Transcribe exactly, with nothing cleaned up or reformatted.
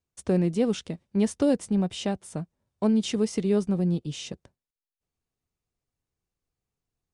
Достойной девушке не стоит с ним общаться, он ничего серьезного не ищет.